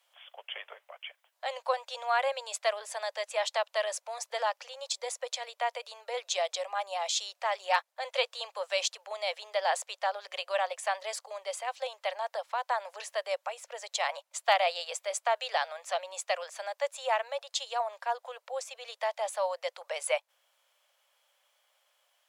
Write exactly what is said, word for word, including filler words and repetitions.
cu cei doi pacienți. În continuare, Ministerul Sănătății așteaptă răspuns de la clinici de specialitate din Belgia, Germania și Italia. Între timp, vești bune vin de la Spitalul Grigore Alexandrescu, unde se află internată fata în vârstă de paisprezece ani. Starea ei este stabilă, anunță Ministerul Sănătății, iar medicii iau în calcul posibilitatea să o detubeze.